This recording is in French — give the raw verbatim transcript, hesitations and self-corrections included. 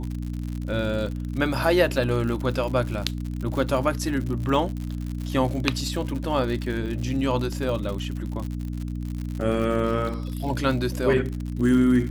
Euh, même Hayat, là, le, le quarterback, là. Le quarterback, tu sais, le blanc, qui est en compétition tout le temps avec euh, Junior de Third, là, ou je sais plus quoi. Euh... Franklin de Third. Oui, oui, oui. oui.